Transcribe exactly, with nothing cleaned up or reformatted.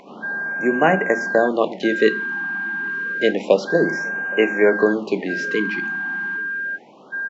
you might as well not give it in the first place if you're going to be stingy.